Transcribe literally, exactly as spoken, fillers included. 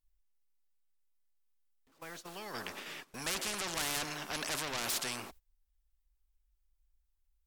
declares the Lord, making the land an everlasting